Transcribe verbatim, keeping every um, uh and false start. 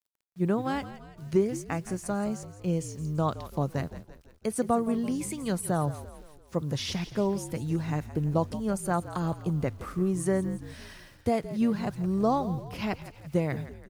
You know what? This exercise is not for them. It's about releasing yourself from the shackles that you have been locking yourself up in that prison that you have long kept there